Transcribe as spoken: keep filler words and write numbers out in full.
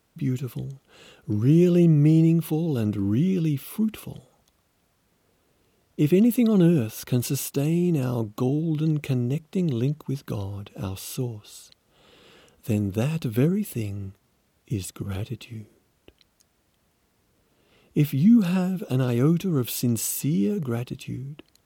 beautiful, really meaningful, and really fruitful. If anything on earth can sustain our golden connecting link with God, our source, then that very thing is gratitude. If you have an iota of sincere gratitude,